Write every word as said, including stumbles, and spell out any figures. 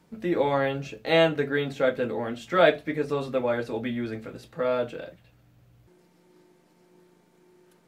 the orange, and the green striped and orange striped, because those are the wires that we'll be using for this project.